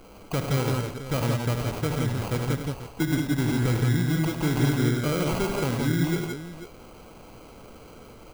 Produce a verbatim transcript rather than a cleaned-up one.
quatorze, quarante-quatre,